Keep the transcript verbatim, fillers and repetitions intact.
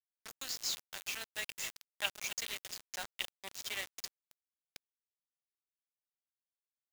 L'opposition a John McAfee a rejeté les résultats et revendiqué la victoire.